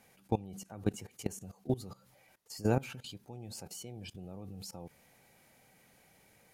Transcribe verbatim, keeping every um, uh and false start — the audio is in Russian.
помнить об этих тесных узах, связавших Японию со всем международным сообществом.